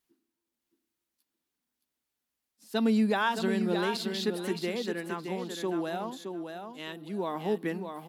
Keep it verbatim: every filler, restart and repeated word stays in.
Some of you guys Some are in relationships, in relationships today that are not today going, so, well, going so well, and you are hoping, you are